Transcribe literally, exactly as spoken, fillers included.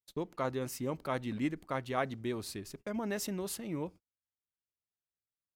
por causa de ancião, por causa de líder, por causa de A, de B ou C. Você permanece no Senhor.